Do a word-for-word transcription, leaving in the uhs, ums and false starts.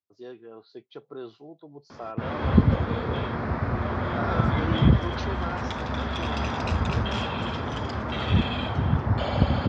Fazia, eu sei que tinha presunto, mussarela, e não tinha massa.